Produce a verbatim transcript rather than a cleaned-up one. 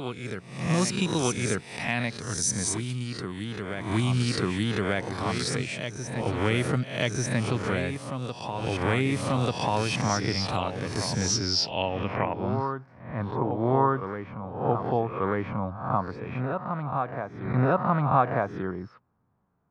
will either most people will either panic or dismiss. We need to redirect. We need to redirect the conversation away from existential dread, from the away from the polished marketing talk that dismisses all the problems, and toward relational, hopeful relational conversation. In the upcoming podcast, in the upcoming podcast series.